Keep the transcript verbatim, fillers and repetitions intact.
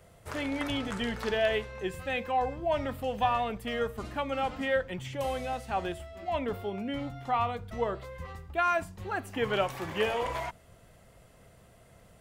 thing we need to do today is thank our wonderful volunteer for coming up here and showing us how this wonderful new product works. Guys, let's give it up for Gil.